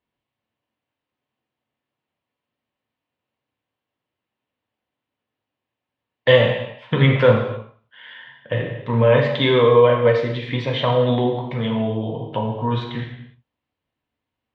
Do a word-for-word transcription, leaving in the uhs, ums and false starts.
É, então, é, por mais que eu, vai ser difícil achar um louco que nem o Tom Cruise que